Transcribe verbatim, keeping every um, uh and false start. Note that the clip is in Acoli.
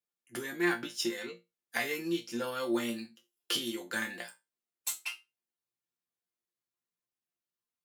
Dwe me abicel aye ngic loyo weng ki Uganda.